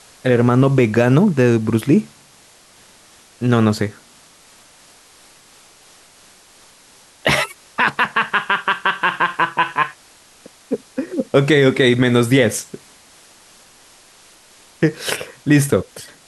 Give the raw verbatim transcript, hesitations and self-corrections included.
¿El hermano vegano de Bruce Lee? No, no sé. Ok, ok, menos diez. Listo.